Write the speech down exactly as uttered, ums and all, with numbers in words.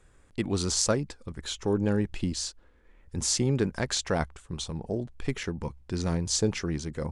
It was a sight of extraordinary peace, and seemed an extract from some old picture book designed centuries ago.